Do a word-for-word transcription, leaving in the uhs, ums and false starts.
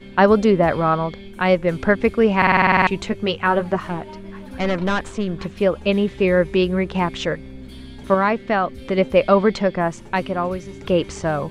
I will do that, Ronald. I have been perfectly happy you took me out of the hut, and have not seemed to feel any fear of being recaptured, for I felt that if they overtook us, I could always escape so.